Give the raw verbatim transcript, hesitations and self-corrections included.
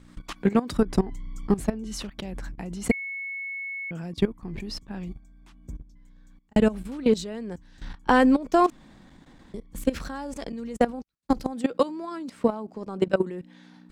L'Entretemps, un samedi sur quatre à dix-sept heures sur Radio Campus Paris. Alors vous les jeunes, à mon temps, ces phrases, nous les avons entendues au moins une fois au cours d'un débat houleux.